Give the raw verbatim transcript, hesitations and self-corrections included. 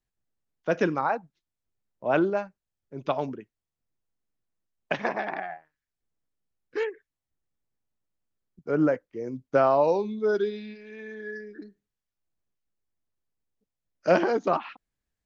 فات الميعاد ولا انت عمري؟ تقول لك انت عمري. صح.